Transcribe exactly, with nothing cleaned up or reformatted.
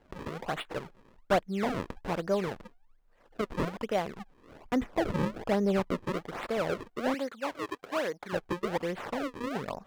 question, but no Patagonia. He paused again, and Fulton, standing at the foot of the stairs, wondered what had occurred to make the visitors so real.